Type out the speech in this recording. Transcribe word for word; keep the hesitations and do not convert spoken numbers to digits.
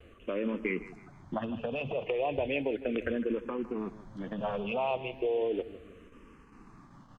Sabemos que las diferencias se dan también porque son diferentes los autos, los aerodinámicos, los